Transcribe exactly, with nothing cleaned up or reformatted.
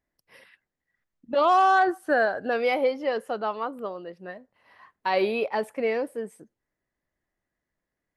Nossa! Na minha região, eu sou do Amazonas, né? Aí as crianças